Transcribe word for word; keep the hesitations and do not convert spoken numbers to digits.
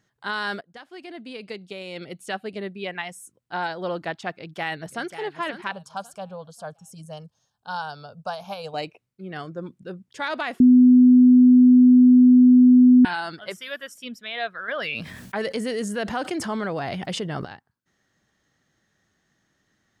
Um, definitely going to be a good game. It's definitely going to be a nice uh, little gut check again. The Suns again, kind of had, had a tough schedule to start the season. Um, but hey, like, you know, the the trial by. F- um, Let's if, see what this team's made of early. Are the, is it is the Pelicans home or away? I should know that.